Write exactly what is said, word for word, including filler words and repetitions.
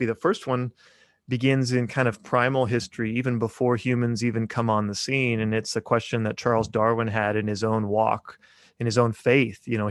The first one begins in kind of primal history, even before humans even come on the scene. And it's a question that Charles Darwin had in his own walk, in his own faith. You know,